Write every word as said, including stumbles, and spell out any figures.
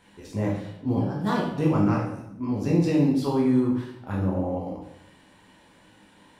ですね。もうではない。ではない。もう全然そういうあの